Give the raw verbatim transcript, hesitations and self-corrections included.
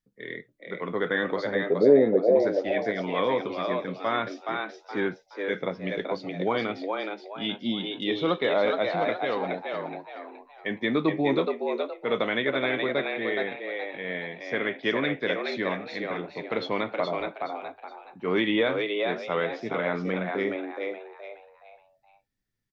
Eh, de pronto que tengan cosas en común, de cómo se sienten en uno al otro, si sienten paz, si te transmite cosas buenas. Y, y, y eso es lo que a, a eso me refiero. Como que entiendo tu punto, pero también hay que tener en cuenta que eh, se requiere una interacción entre las dos personas para, para yo diría, saber si realmente